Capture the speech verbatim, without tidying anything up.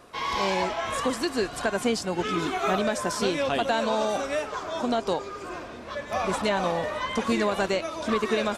えー、少しずつ塚田選手の動きになりましたし、はい、またあのこの後ですね、あの得意の技で決めてくれます